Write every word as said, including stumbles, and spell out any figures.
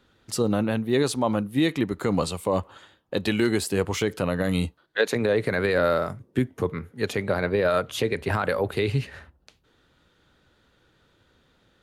Han, han virker som om, han virkelig bekymrer sig for, at det lykkes, det her projekt, han er gang i. Jeg tænker ikke, han er ved at bygge på dem. Jeg tænker, han er ved at tjekke, at de har det okay.